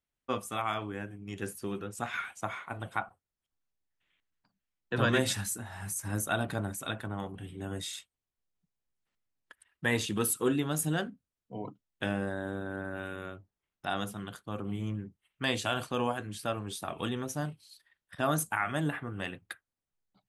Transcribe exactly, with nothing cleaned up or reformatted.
بصراحة أوي يعني النيلة السوداء، صح صح عندك حق. عيب طب عليك. ماشي، هس... هس... هسألك أنا هسألك أنا يا عمري الله، ماشي. ماشي بص قول لي مثلا. قول. آه... تعال مثلا نختار مين. ماشي تعال نختار واحد مش سهل ومش صعب. قول لي مثلا خمس أعمال لأحمد مالك.